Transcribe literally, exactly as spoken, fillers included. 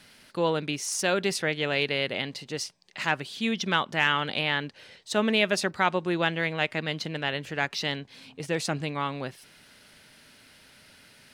school and be so dysregulated and to just have a huge meltdown. And so many of us are probably wondering, like I mentioned in that introduction, is there something wrong with